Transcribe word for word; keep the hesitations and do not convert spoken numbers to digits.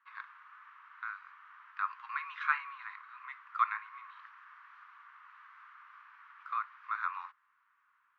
ครับเออแต่ผมไม่มีไข้มีอะไรไม่ก่อนหน้านี้ไม่มีก็มาหาหมอ